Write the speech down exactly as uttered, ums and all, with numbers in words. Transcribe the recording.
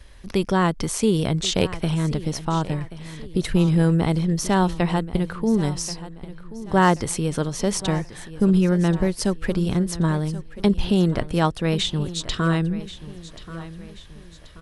glad to see and shake the hand of his father, between whom and himself there had been a coolness, glad to see his little sister, whom he remembered so pretty and smiling, and pained at the alteration which time